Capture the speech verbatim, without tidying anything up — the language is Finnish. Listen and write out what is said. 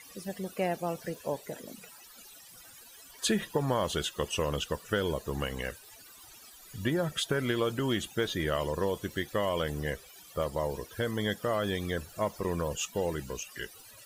Tässä lukee Walfrid Åkerlund. Tsihko maasiskotsonesko kvellatumenge. Diak stellilo dui specialo rootipi kaalenge, tavaurut hemminge kaajenge, apruno skooliboske.